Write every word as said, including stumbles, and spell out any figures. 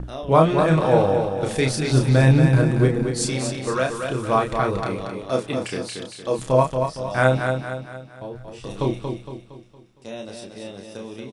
One and all, the faces of men and women seem bereft of vitality, of interest, of thought, and hope.